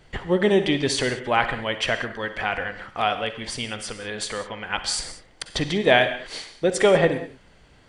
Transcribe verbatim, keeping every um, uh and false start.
We're going to do this sort of black and white checkerboard pattern uh, like we've seen on some of the historical maps. To do that, let's go ahead and